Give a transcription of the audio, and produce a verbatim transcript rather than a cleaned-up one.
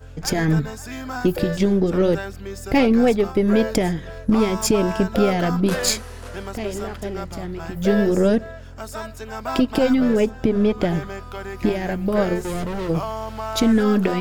cham i Kijungu Road ka ing'wejo pi mita mia achiel gi piero abich ka iloko ne cham i Kijungu Road kikenyo ng'wech pi mita piero aboro gi ariyo chinodong